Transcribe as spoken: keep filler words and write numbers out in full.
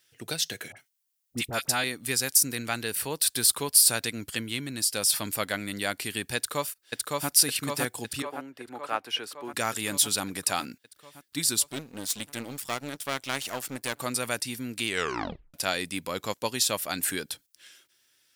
Lukas Stöckel. Die Partei Wir setzen den Wandel fort des kurzzeitigen Premierministers vom vergangenen Jahr Kirill Petkov hat sich mit der Gruppierung Demokratisches Bulgarien zusammengetan. Dieses Bündnis liegt in Umfragen etwa gleich auf mit der konservativen G E R-Partei, die Bojko Borissow anführt.